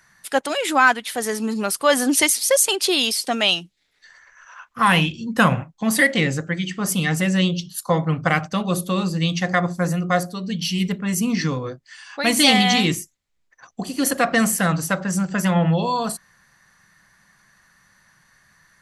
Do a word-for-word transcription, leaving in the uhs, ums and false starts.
Fica tão enjoado de fazer as mesmas coisas. Não sei se você sente isso também. Ai, então, com certeza, porque, tipo assim, às vezes a gente descobre um prato tão gostoso, e a gente acaba fazendo quase todo dia e depois enjoa. Mas Pois aí, me é. diz, o que que você está pensando? Você está pensando em fazer um almoço?